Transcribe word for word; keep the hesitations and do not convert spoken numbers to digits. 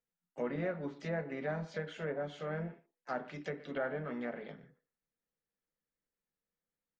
Horiek guztiak dira sexu-erasoen arkitekturaren oinarrian.